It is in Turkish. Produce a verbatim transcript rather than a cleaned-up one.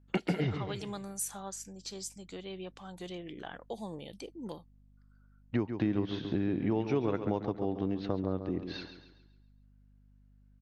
Havalimanının sahasının içerisinde görev yapan görevliler olmuyor değil mi bu? Yok, değiliz. Ee, yolcu olarak muhatap olduğun insanlar değiliz.